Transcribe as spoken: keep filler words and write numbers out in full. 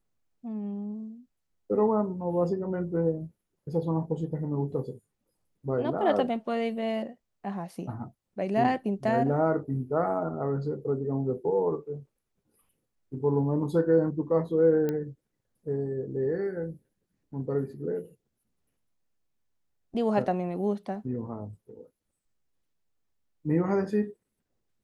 Mm. Pero bueno, básicamente esas son las cositas que me gusta hacer. No, pero Bailar, también podéis ver, ajá, sí. ajá, Bailar, sí, pintar. bailar, pintar, a veces practicar un deporte. Y por lo menos sé que en tu caso es eh, leer, montar bicicleta, o Dibujar sea, también me gusta. dibujar. ¿Me ibas a decir?